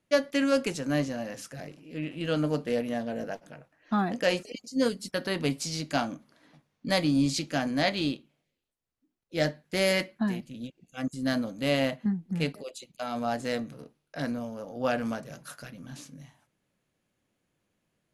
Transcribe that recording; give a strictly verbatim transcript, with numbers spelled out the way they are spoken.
やってるわけじゃないじゃないですか。い、いろんなことやりながらだから。はい。だから一日のうち、例えばいちじかんなりにじかんなりやってっはい。ていう感じなので、うんうん。結構時間は全部、あの、終わるまではかかりますね。